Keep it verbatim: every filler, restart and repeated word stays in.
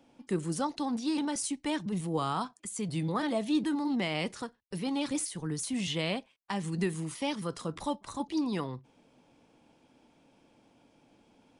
Que vous entendiez ma superbe voix, c'est du moins l'avis de mon maître, vénéré sur le sujet, à vous de vous faire votre propre opinion.